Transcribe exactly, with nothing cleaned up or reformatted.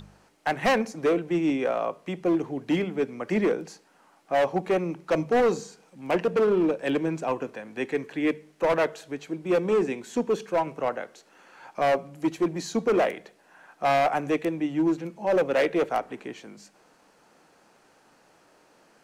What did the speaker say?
And hence, there will be uh, people who deal with materials uh, who can compose multiple elements out of them. They can create products which will be amazing, super strong products, uh, which will be super light, uh, and they can be used in all a variety of applications.